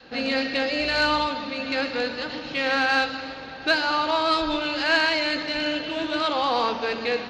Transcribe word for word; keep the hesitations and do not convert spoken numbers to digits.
يهديك إلى ربك فتخشى فأراه الآية الكبرى فكذب